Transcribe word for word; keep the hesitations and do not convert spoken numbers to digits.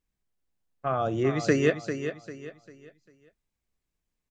हाँ, ये भी सही है।